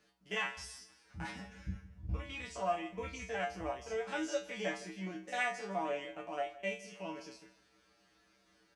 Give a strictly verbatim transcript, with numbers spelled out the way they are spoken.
Yes. Boogie decided, Boogie's dare to ride. So it ends up for yes if you would dare to ride a bike eighty kilometers